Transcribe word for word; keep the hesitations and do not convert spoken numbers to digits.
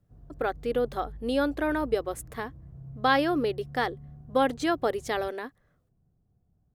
ପ୍ରତିରୋଧ ନିୟନ୍ତ୍ରଣ ବ୍ୟବସ୍ଥା, ବାୟୋମେଡିକାଲ ବର୍ଜ୍ୟ ପରିଚାଳନା